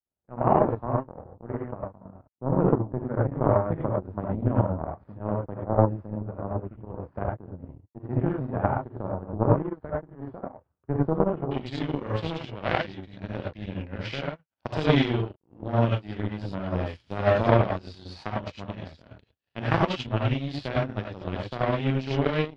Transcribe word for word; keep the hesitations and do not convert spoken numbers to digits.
マーケ酸素を取り入れたら、one of the things that I think about is my email inbox. You know, it's like all these things that other people expect of me. It's interesting to ask yourself, like, what do you expect of yourself? Because so much what we do, or so much what I do, can end up being inertia. I'll tell you one of the reasons in my life that I thought about this is how much money I spend. And how much money you spend, like the lifestyle you enjoy,